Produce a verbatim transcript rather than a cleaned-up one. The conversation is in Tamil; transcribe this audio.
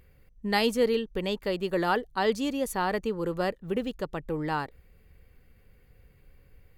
நைஜரில் பிணைக் கைதிகளால் அல்ஜீரிய சாரதி ஒருவர் விடுவிக்கப்பட்டுள்ளார்.